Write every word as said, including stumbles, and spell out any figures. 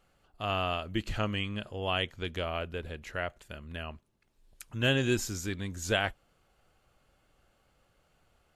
uh, becoming like the god that had trapped them. Now, none of this is an exact